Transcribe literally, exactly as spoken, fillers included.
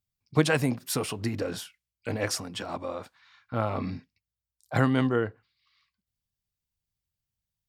which I think Social D does an excellent job of. Um, I remember